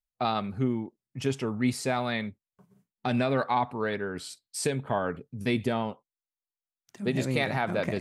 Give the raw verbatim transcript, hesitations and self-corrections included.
um, who just are reselling another operator's SIM card, they don't, don't they just can't have that okay.